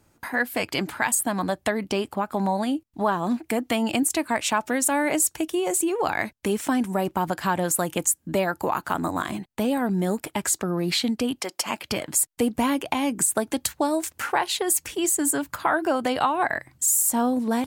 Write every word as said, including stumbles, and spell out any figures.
Perfect. Impress them on the third date guacamole? Well, good thing Instacart shoppers are as picky as you are. They find ripe avocados like it's their guac on the line. They are milk expiration date detectives. They bag eggs like the twelve precious pieces of cargo they are. So let